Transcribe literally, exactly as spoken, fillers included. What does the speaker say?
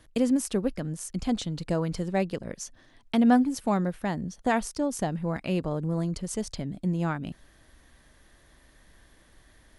It is Mister Wickham's intention to go into the regulars, and among his former friends there are still some who are able and willing to assist him in the army.